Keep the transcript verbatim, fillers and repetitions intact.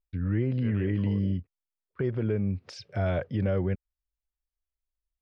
really, really, really prevalent, uh, you know, when